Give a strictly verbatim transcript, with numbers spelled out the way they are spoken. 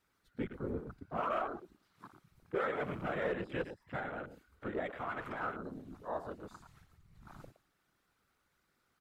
speak for them. Uh, Going up in my head is just kind of a pretty iconic mountain. Also just